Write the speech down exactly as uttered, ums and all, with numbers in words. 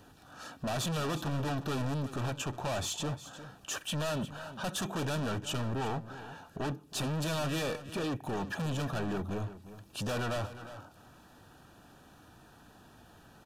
마시멜로가 동동 떠있는 그 핫초코 아시죠? 춥지만 핫초코에 대한 열정으로 옷 쟁쟁하게 껴입고 편의점 가려고요. 기다려라.